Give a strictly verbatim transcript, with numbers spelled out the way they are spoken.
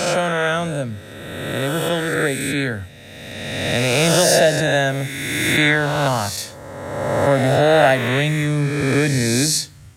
shone around them. They were filled with great fear. And the angel said to them, "Fear not, for behold, I bring you good news